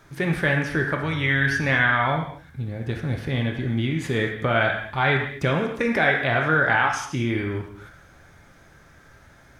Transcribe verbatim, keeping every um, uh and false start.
We've been friends for a couple of years now. You know, definitely a fan of your music, but I don't think I ever asked you